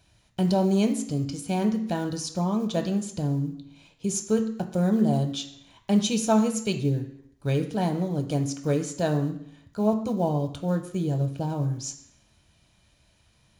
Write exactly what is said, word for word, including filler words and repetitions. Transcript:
And on the instant his hand had found a strong jutting stone, his foot a firm ledge, and she saw his figure, grey flannel against grey stone, go up the wall towards the yellow flowers.